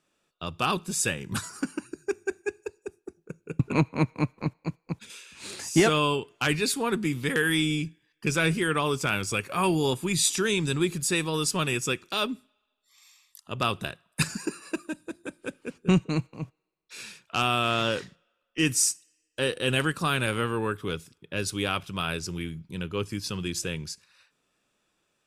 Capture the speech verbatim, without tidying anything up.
about the same. Yep. So I just want to be very, because I hear it all the time. It's like, oh, well, if we stream, then we could save all this money. It's like, um, about that. uh, it's, and every client I've ever worked with, as we optimize and we, you know, go through some of these things,